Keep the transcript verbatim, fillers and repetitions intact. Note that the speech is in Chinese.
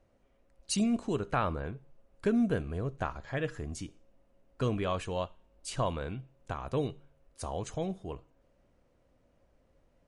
金库的大门根本没有打开的痕迹，更不要说撬门、打洞、凿窗户了。